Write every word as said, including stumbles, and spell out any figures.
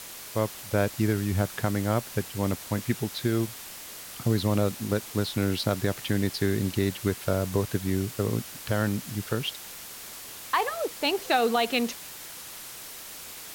up that either of you have coming up that you want to point people to? I always want to let listeners have the opportunity to engage with uh, both of you. So, Taryn, you first? I don't think so. Like in